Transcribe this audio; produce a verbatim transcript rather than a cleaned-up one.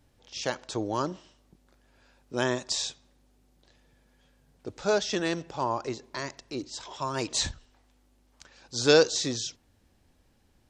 chapter one, that the Persian Empire is at its height. Xerxes